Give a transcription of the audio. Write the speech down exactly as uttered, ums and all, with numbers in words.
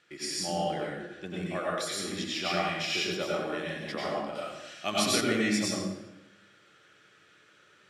smaller than the arcs of these giant ships that were in Andromeda. Um, so there may be some